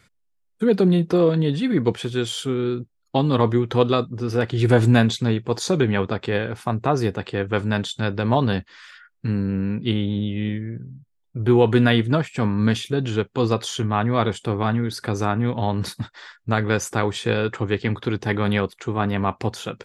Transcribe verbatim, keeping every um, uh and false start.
W sumie to mnie to nie dziwi, bo przecież on robił to dla z jakiejś wewnętrznej potrzeby, miał takie fantazje, takie wewnętrzne demony i byłoby naiwnością myśleć, że po zatrzymaniu, aresztowaniu i skazaniu on nagle stał się człowiekiem, który tego nie odczuwa, nie ma potrzeb.